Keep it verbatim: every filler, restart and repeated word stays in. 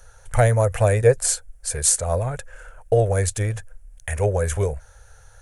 Paying my play debts, says Starlight, always did and always will.